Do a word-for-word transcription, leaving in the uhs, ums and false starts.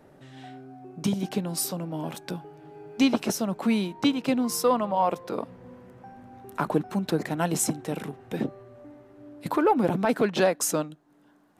Digli che non sono morto. Digli che sono qui. Digli che non sono morto. A quel punto il canale si interruppe. E quell'uomo era Michael Jackson.